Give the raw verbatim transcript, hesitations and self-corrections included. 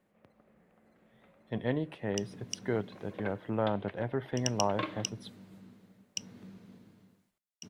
In any case, it's good that you have learned that everything in life has its